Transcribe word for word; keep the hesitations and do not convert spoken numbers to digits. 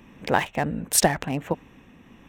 like and start playing football.